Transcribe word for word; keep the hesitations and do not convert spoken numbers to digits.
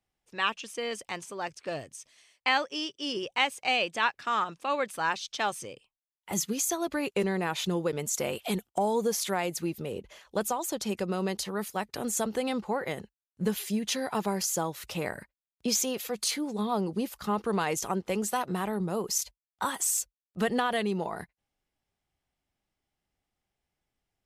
mattresses, and select goods. L-E-E-S-A dot com forward slash Chelsea. As we celebrate International Women's Day and all the strides we've made, let's also take a moment to reflect on something important: the future of our self-care. You see, for too long, we've compromised on things that matter most, us, but not anymore.